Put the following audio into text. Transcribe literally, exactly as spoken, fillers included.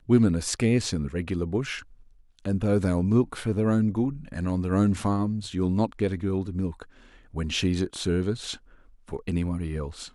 Women are scarce in the regular bush, and though they'll milk for their own good and on their own farms, you'll not get a girl to milk when she's at service for anybody else.